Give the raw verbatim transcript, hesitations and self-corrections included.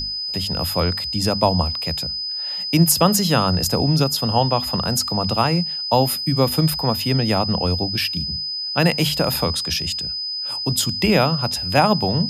Erfolg dieser Baumarktkette. In zwanzig Jahren ist der Umsatz von Hornbach von eins Komma drei auf über fünf Komma vier Milliarden Euro gestiegen. Eine echte Erfolgsgeschichte. Und zu der hat Werbung